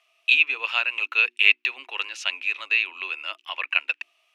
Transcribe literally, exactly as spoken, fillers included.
ഈ വ്യവഹാരങ്ങൾക്ക് ഏറ്റവും കുറഞ്ഞ സങ്കീർണതയുള്ളൂവെന്ന് അവർ കണ്ടെത്തി.